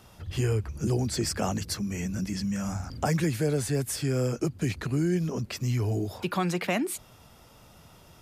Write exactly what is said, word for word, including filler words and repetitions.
Hier lohnt es sich gar nicht zu mähen in diesem Jahr. Eigentlich wäre das jetzt hier üppig grün und kniehoch. Die Konsequenz?